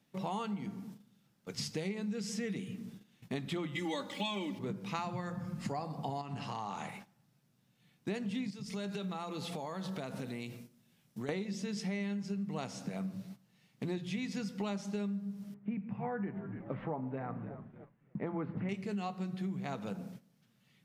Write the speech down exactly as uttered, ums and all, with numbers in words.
upon you, but stay in the city until you are clothed with power from on high." Then Jesus led them out as far as Bethany, raised his hands and blessed them. And as Jesus blessed them, he parted from them and was taken up into heaven.